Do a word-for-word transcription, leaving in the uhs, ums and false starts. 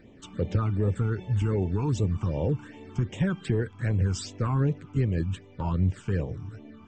photographer Joe Rosenthal to capture an historic image on film.